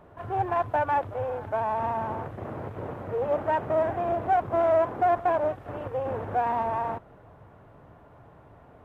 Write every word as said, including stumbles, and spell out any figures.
Viva,